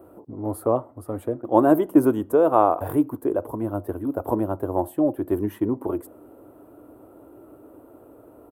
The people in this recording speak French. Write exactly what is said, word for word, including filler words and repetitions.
Bonsoir, bonsoir Michel. On invite les auditeurs à réécouter la première interview, ta première intervention. Tu étais venu chez nous pour expliquer.